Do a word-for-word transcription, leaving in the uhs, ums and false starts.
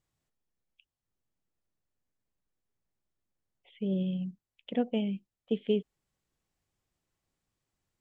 Sí, creo que es difícil.